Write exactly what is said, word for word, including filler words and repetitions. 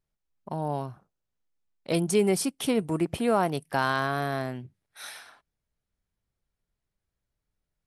어, 엔진을 식힐 물이 필요하니까.